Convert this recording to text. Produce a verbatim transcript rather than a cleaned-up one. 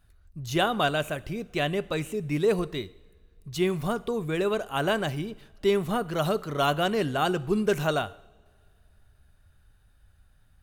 ज्या मालासाठी त्याने पैसे दिले होते, जेव्हा तो वेळेवर आला नाही तेव्हा ग्राहक रागाने लालबुंद झाला.